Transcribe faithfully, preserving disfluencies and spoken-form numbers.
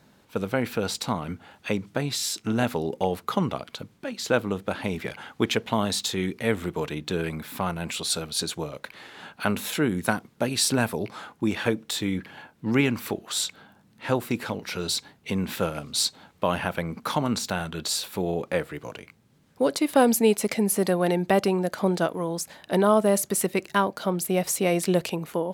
for the very first time, a base level of conduct, a base level of behaviour, which applies to everybody doing financial services work. And through that base level, we hope to reinforce healthy cultures in firms by having common standards for everybody. What do firms need to consider when embedding the conduct rules, and are there specific outcomes the F C A is looking for?